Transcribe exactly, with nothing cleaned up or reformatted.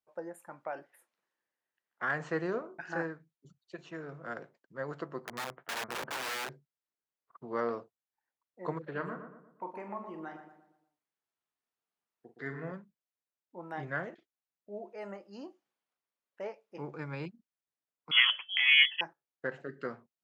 batallas campales. Ah, ¿en serio? O Ajá. sea, escucha chido. Ah, me gusta Pokémon, pero nunca lo he jugado. ¿Cómo se Este, llama? Pokémon Unite. Pokémon Unite. Unite. U N I T E. U M I. Perfecto.